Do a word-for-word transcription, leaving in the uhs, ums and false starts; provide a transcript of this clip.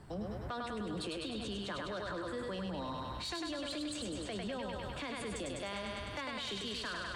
帮助您决定及掌握投资规模。上游申请费用看似简单，但实际上